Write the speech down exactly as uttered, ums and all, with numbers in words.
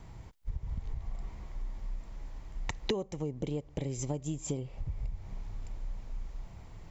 кто твой бред производитель